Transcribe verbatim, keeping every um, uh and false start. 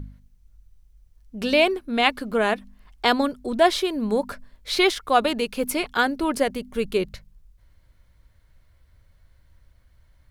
Glenn ম্যাকগ্রার এমন উদাসীন মুখ শেষ কবে দেখেছে আন্তর্জাতিক ক্রিকেট